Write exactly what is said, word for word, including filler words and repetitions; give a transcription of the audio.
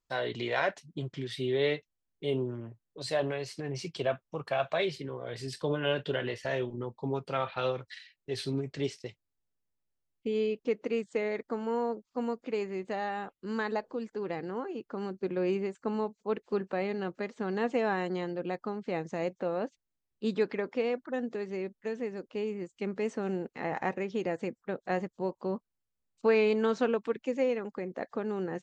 habilidad, inclusive en, o sea, no es, no es ni siquiera por cada país, sino a veces como la naturaleza de uno como trabajador. Eso es muy triste. Sí, qué triste ver cómo, cómo crece esa mala cultura, ¿no? Y como tú lo dices, como por culpa de una persona se va dañando la confianza de todos. Y yo creo que de pronto ese proceso que dices que empezó n- a, a regir hace, pro- hace poco fue no solo porque se dieron cuenta con unas